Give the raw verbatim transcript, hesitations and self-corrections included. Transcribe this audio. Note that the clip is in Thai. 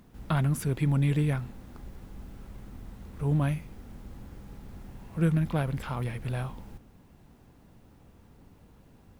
อ่านหนังสือพิมพ์นี้หรือยังรู้ไหมเรื่องนั้นกลายเป็นข่าวใหญ่ไปแล้ว